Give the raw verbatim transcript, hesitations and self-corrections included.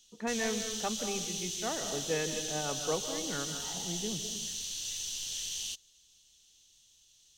What kind of company did you start? Was it uh, brokering or what were you doing?